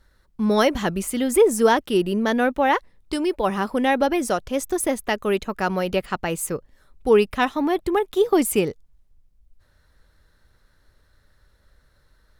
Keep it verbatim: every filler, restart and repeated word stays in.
মই ভাবিছিলো যে যোৱা কেইদিনমানৰ পৰা তুমি পঢ়া-শুনাৰ বাবে যথেষ্ট চেষ্টা কৰি থকা মই দেখা পাইছোঁ। পৰীক্ষাৰ সময়ত তোমাৰ কি হৈছিল?